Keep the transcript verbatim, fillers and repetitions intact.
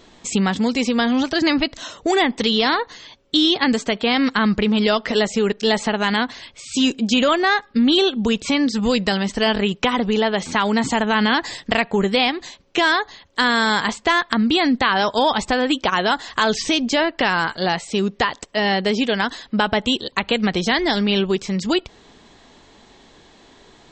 Moltíssimes, moltíssimes. Nosaltres n'hem fet una tria i en destaquem en primer lloc la, la sardana Girona mil vuit-cents vuit del mestre Ricard Viladasau, una sardana, recordem, que eh, està ambientada o està dedicada al setge que la ciutat eh, de Girona va patir aquest mateix any, el mil vuit-cents vuit.